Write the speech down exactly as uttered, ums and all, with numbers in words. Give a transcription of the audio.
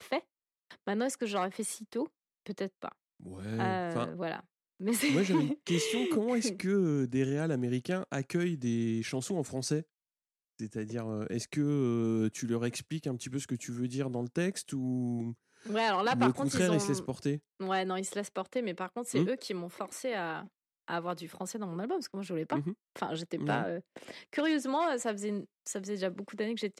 fait. Maintenant, est-ce que je l'aurais fait si tôt ? Peut-être pas. Ouais. Euh, voilà. Mais c'est... Moi, j'avais une question. Comment est-ce que des réals américains accueillent des chansons en français ? C'est-à-dire, est-ce que euh, tu leur expliques un petit peu ce que tu veux dire dans le texte ou... Ouais, alors là, par au contre, contraire, ils, ont... ils se laissent porter. Ouais, non, ils se laissent porter, mais par contre, c'est mmh. eux qui m'ont forcé à, à avoir du français dans mon album, parce que moi, je voulais pas. Mmh. Enfin, j'étais pas... Mmh. Euh... Curieusement, ça faisait, une... ça faisait déjà beaucoup d'années que j'étais